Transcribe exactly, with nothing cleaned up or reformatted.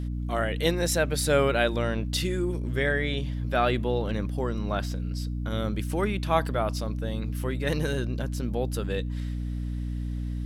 Alright, in this episode, I learned two very valuable and important lessons. Um, before you talk about something, before you get into the nuts and bolts of it,